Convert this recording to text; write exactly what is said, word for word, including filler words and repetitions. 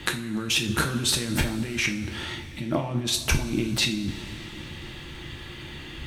University of Kurdistan Foundation in August twenty eighteen.